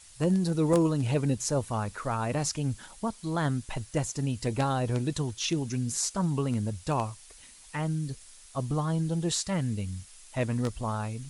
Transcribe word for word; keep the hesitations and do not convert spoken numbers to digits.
Then to the rolling heaven itself I cried, asking what lamp had destiny to guide her little children stumbling in the dark, and, a blind understanding, heaven replied,